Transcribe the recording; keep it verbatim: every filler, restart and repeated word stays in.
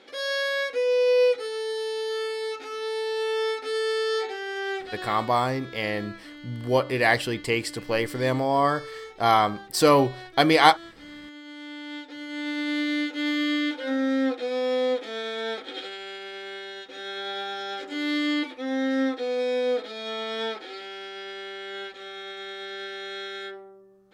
the combine and what it actually takes to play for the M L R. Um, so, I mean, I...